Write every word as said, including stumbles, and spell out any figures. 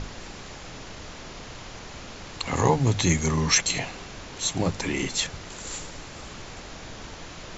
роботы игрушки смотреть